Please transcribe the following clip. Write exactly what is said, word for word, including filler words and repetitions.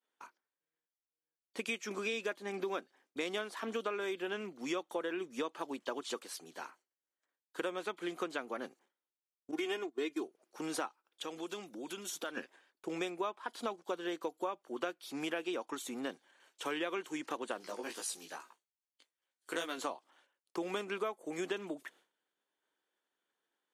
특히 중국의 이 같은 행동은 매년 삼조 달러에 이르는 무역 거래를 위협하고 있다고 지적했습니다. 그러면서 블링컨 장관은 우리는 외교, 군사, 정보 등 모든 수단을 동맹과 파트너 국가들의 것과 보다 긴밀하게 엮을 수 있는 전략을 도입하고자 한다고 밝혔습니다. 그러면서 동맹들과 공유된 목표